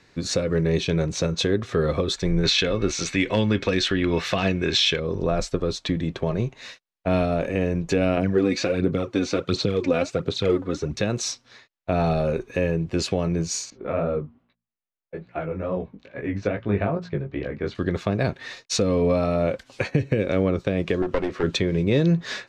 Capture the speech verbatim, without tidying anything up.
Cybernation Uncensored for hosting this show. This is the only place where you will find this show, The Last of Us two D twenty. Uh, and uh, I'm really excited about this episode. Last episode was intense. Uh, and this one is, uh, I, I don't know exactly how it's going to be. I guess we're going to find out. So uh, I want to thank everybody for tuning in.